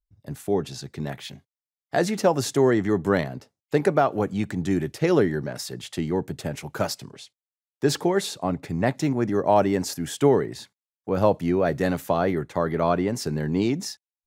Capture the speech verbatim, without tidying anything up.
and forges a connection. As you tell the story of your brand, think about what you can do to tailor your message to your potential customers. This course on connecting with your audience through stories will help you identify your target audience and their needs,